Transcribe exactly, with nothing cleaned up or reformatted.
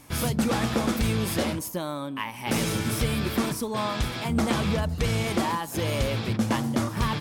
but you are confused and stunned. I haven't seen you for so long, and now you appear as if it had no